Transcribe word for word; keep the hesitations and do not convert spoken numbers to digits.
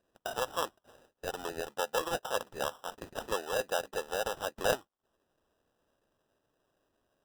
Er mwyn i'r bobl recordio i glywed ar gyfer y rhaglen.